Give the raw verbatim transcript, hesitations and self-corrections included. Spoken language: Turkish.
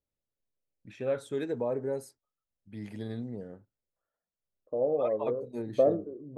Bir şeyler söyle de bari biraz bilgilenelim ya. Tamam Var mı abi. aklında öyle bir Ben şey?